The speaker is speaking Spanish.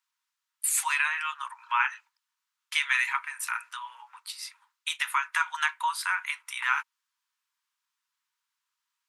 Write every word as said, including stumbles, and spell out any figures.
fuera de lo normal que me deja pensando muchísimo. Y te falta una cosa, entidad.